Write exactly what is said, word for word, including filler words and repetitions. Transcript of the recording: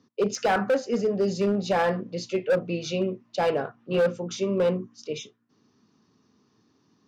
Its campus is in the Xinjiang district of Beijing, China, near Fuxingmen Station.